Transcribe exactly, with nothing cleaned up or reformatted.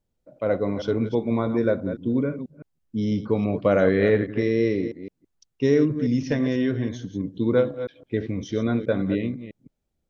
para conocer un poco más de la cultura y como para ver qué, qué utilizan ellos en su cultura que funcionan tan bien